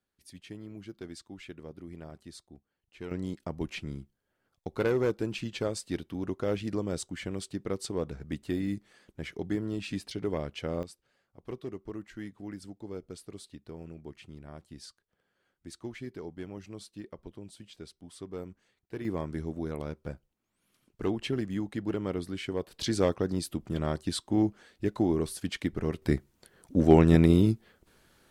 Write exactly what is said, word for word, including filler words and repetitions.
K cvičení můžete vyzkoušet dva druhy nátisku, čelní a boční. Okrajové tenčí části rtů dokáží dle mé zkušenosti pracovat hbitěji než objemnější středová část a proto doporučuji kvůli zvukové pestrosti tónu boční nátisk. Vyzkoušejte obě možnosti a potom cvičte způsobem, který vám vyhovuje lépe. Pro účely výuky budeme rozlišovat tři základní stupně nátisku jako u rozcvičky pro rty. Uvolněný,